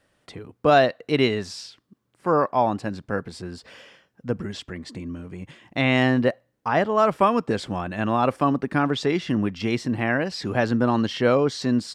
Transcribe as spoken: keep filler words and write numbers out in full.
too. But it is, for all intents and purposes, the Bruce Springsteen movie. And I had a lot of fun with this one, and a lot of fun with the conversation with Jason Harris, who hasn't been on the show since